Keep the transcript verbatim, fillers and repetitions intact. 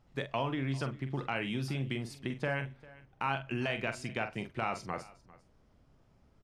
the only reason people are using Beam Splitter are legacy Gatling plasmas.